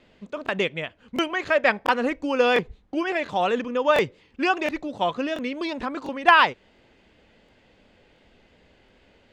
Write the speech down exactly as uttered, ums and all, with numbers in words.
ตั้งแต่เด็กเนี่ยมึงไม่เคยแบ่งปันอะไรให้กูเลยกูไม่เคยขออะไรเลยมึงนะเว้ยเรื่องเดียวที่กูขอคือเรื่องนี้มึงยังทำให้กูไม่ได้